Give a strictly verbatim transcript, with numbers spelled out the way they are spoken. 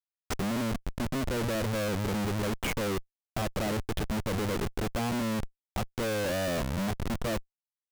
a právě se četnu zabývat i Británii, a to například